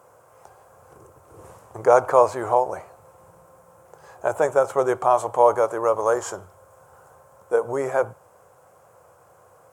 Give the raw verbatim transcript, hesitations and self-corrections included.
And God calls you holy. I think that's where the Apostle Paul got the revelation that we have